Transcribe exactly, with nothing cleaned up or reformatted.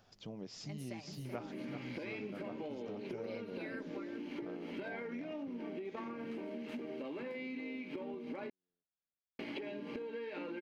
Mais si, si il marque, il marque, il marque There you divine, the lady goes right into the other